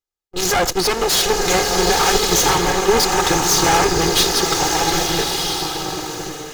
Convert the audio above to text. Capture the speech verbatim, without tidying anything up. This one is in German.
Diese als besonders schlimm geltende Art ist arm an Lospotenzial, Menschen zu traumatisieren.